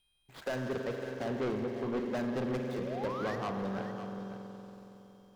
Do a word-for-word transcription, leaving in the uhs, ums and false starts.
güçlendirmek, kendi elini kuvvetlendirmek için yapılan hamleler.